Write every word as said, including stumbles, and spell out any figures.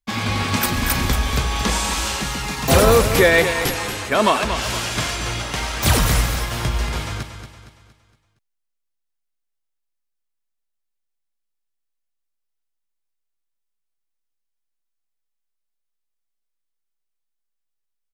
Okay, come on.